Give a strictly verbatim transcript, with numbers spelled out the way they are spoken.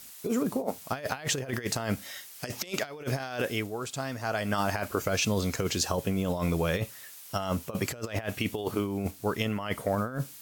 it was really cool. I, I actually had a great time. I think I would have had a worse time had I not had professionals and coaches helping me along the way. Um, but because I had people who were in my corner